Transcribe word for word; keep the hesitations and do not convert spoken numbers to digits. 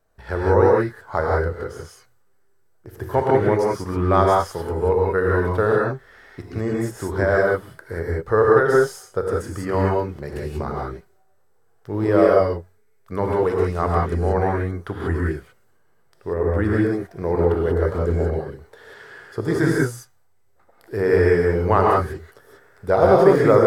heroic hiatus. If the company wants to last for the very long term, it needs to have a purpose that is beyond making money. We are not waking up in the morning to breathe. We are breathing in order to wake up in the morning. So this is uh, one thing. The other thing that